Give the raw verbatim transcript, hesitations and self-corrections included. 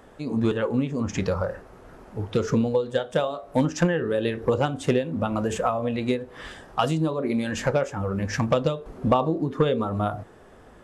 দুই হাজার উনিশ অনুষ্ঠিত হয়। উক্ত সুমঙ্গল যাত্রা অনুষ্ঠানের র্যালির প্রধান ছিলেন বাংলাদেশ আওয়ামী লীগের আজিজনগর ইউনিয়ন শাখার সাংগঠনিক সম্পাদক বাবু উথোয়ে মারমা।